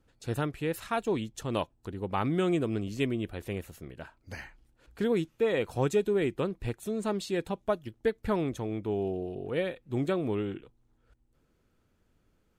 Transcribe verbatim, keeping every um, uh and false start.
재산 피해 사조 이천억 그리고 만 명이 넘는 이재민이 발생했었습니다. 네. 그리고 이때 거제도에 있던 백순삼 씨의 텃밭 육백 평 정도의 농작물